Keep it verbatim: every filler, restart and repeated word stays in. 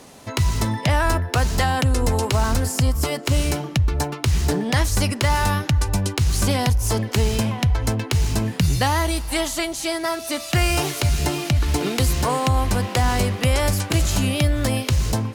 Я подарю вам все цветы, навсегда в сердце ты. Дарите женщинам цветы без повода и без причины.